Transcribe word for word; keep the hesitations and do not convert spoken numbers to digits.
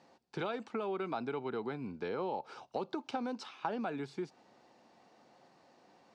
드라이 플라워를 만들어 보려고 했는데요. 어떻게 하면 잘 말릴 수 있을까요?